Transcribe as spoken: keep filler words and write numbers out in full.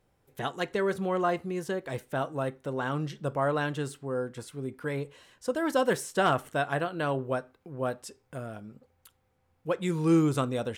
felt like there was more live music. I felt like the lounge, the bar lounges were just really great. So there was other stuff that I don't know what what um, what you lose on the other